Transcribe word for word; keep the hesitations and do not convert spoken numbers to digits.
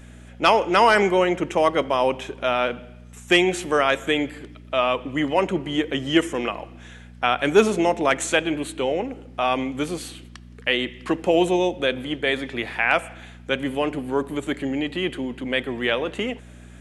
Now, now I'm going to talk about uh, things where I think uh, we want to be a year from now. Uh, and this is not like set into stone. Um, this is a proposal that we basically have that we want to work with the community to, to make a reality.